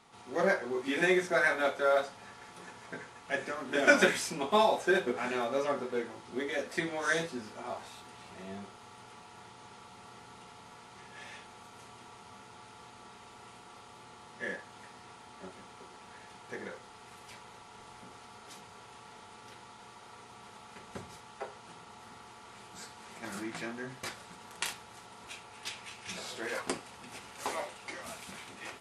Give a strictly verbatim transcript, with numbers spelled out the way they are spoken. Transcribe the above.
What? You think it's going to have enough thrust? I don't know. Those are small, too. I know. Those aren't the big ones. We got two more inches. Oh, shit, man. Here. Okay. Pick it up. Just kind of reach under. Straight up.